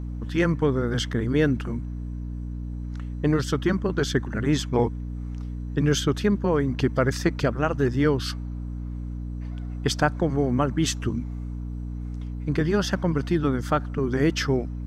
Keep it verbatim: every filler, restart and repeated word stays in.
tiempo de descreimiento, en nuestro tiempo de secularismo, en nuestro tiempo en que parece que hablar de Dios está como mal visto, en que Dios se ha convertido de facto, de hecho,